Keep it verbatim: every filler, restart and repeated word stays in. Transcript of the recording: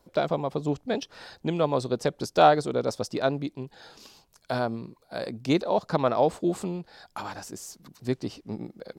Ich habe da einfach mal versucht, Mensch, nimm doch mal so Rezept des Tages oder das, was die anbieten. Ähm, äh, geht auch, kann man aufrufen, aber das ist wirklich,